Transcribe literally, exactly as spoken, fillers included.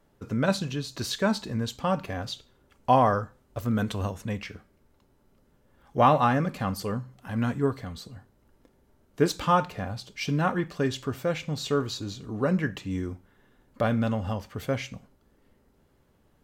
that the messages discussed in this podcast are of a mental health nature. While I am a counselor, I am not your counselor. This podcast should not replace professional services rendered to you by a mental health professional.